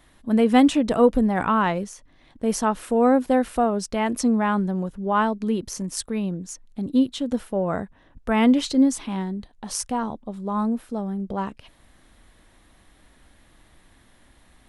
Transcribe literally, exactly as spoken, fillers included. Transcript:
When they ventured to open their eyes, they saw four of their foes dancing round them with wild leaps and screams, and each of the four brandished in his hand a scalp of long flowing black hair.